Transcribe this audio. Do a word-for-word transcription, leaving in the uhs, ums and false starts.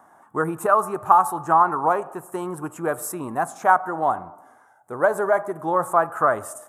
where he tells the Apostle John to write the things which you have seen. That's chapter one. The resurrected, glorified Christ.